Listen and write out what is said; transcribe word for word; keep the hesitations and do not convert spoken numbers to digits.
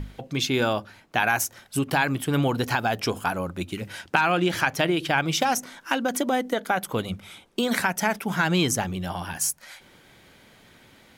میشه یا در اصل زودتر میتونه مورد توجه قرار بگیره. به هر حال یه خطریه که همیشه هست. البته باید دقت کنیم این خطر تو همه زمینه ها هست.